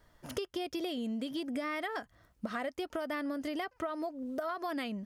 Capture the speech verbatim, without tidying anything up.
कि केटीले हिन्दी गीत गाएर भारतीय प्रधानमन्त्रीलाई प्रमुग्ध बनाइन्।